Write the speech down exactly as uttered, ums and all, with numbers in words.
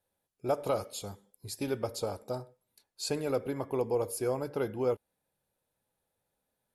La traccia, in stile bachata, segna la prima collaborazione tra i due artisti.